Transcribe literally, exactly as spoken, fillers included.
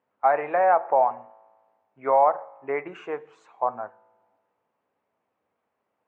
I rely upon your ladyship's honour.